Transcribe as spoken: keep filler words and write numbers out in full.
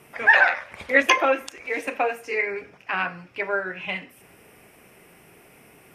You're supposed to, you're supposed to um, give her hints.